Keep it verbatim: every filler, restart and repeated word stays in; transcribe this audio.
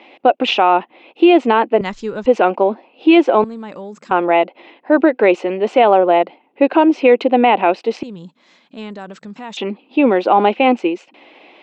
But pshaw, he is not the nephew of his uncle. He is only my old comrade, Herbert Grayson, the sailor lad, who comes here to the madhouse to see me, and out of compassion humours all my fancies.